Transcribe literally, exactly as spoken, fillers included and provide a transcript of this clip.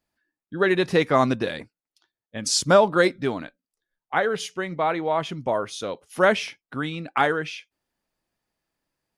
you're ready to take on the day and smell great doing it. Irish Spring Body Wash and Bar Soap. Fresh, green, Irish.